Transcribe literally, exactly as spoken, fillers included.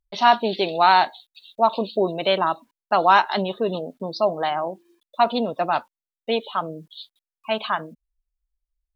ทราบจริงๆว่าว่าคุณปูนไม่ได้รับแต่ว่าอันนี้คือหนูหนูส่งแล้วเท่าที่หนูจะแบบรีบทำให้ทัน